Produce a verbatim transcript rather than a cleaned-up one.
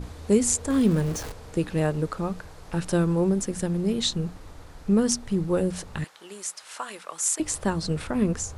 "This diamond," declared Lecoq, after a moment's examination, "must be worth at least five or six thousand francs."